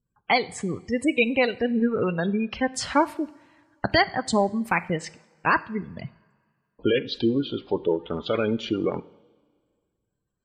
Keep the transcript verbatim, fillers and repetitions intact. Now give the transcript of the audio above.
altid. Det er til gengæld den vidunderlige kartoffel. Og den er Torben faktisk ret vild med. Blandt stivelsesprodukterne, så er der ingen tvivl om,